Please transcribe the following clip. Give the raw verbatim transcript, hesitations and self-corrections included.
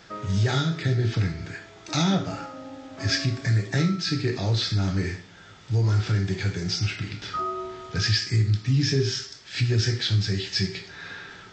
Ja, keine Fremde. Aber es gibt eine einzige Ausnahme, wo man fremde Kadenzen spielt. Das ist eben dieses vier sechsundsechzig